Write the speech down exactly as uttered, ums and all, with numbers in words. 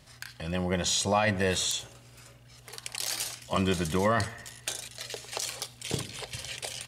And then we're going to slide this under the door.